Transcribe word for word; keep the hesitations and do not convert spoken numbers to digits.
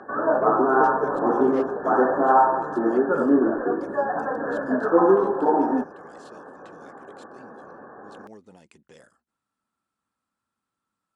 more than I could bear.